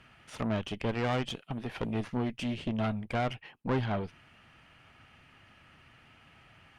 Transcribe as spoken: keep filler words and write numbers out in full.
Ffromedig erioed amddiffynnydd mwy di-hunan-gar, mwy hawdd.